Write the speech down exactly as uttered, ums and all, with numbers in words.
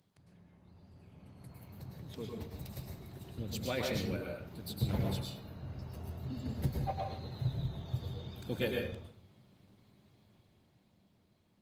So it's splashing wet. It's, it's, okay.